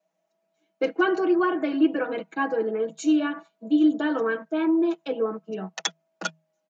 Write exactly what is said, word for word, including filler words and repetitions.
Per quanto riguarda il libero mercato dell'energia, Vilda lo mantenne e lo ampliò.